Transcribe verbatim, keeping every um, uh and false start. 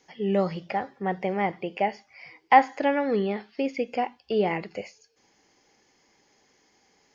lógica, matemáticas, astronomía, física y artes.